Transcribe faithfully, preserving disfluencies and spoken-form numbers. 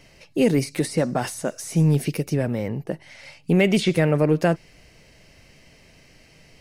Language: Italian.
il rischio si abbassa significativamente. I medici che hanno valutato